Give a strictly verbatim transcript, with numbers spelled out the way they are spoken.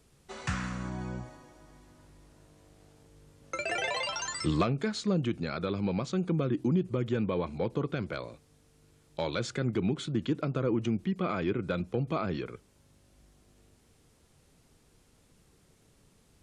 Langkah selanjutnya adalah memasang kembali unit bagian bawah motor tempel. Oleskan gemuk sedikit antara ujung pipa air dan pompa air.